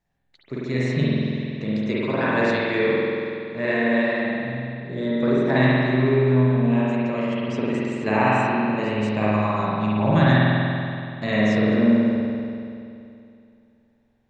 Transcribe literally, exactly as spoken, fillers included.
Porque assim, tem que ter coragem, viu? É, é, pois é, eu e meu namorado, então a gente começou a pesquisar, assim, quando a gente estava lá em Roma, né? É, sobre um.